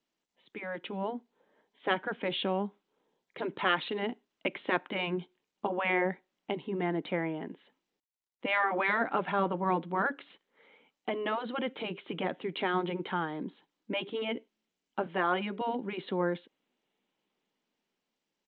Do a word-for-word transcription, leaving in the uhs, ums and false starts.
spiritual, sacrificial, compassionate, accepting, aware, and humanitarians. They are aware of how the world works and knows what it takes to get through challenging times, making it a valuable resource